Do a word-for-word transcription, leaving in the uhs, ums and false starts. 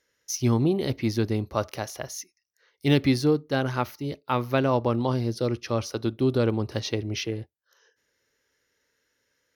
سیومین اپیزود این پادکست هستید. این اپیزود در هفته اول آبان ماه هزار و چهارصد و دو داره منتشر میشه